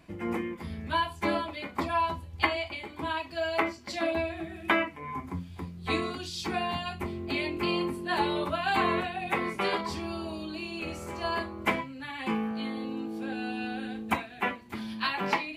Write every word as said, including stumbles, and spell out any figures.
My stomach drops and my guts churn. You shrug and it's the worst to truly stuck the knife in first. I cheated.